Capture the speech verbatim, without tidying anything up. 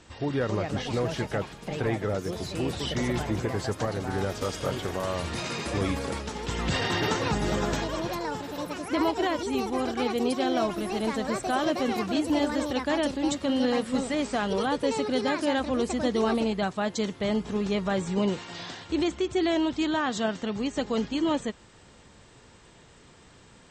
Huliar la Chișinău, circa trei grade cu plus și, din câte se pare, în dimineața asta ceva ploită. Democrații vor revenirea la o preferință fiscală pentru business, despre care atunci când fusese anulată se credea că era folosită de oamenii de afaceri pentru evaziuni. Investițiile în utilaj ar trebui să continue să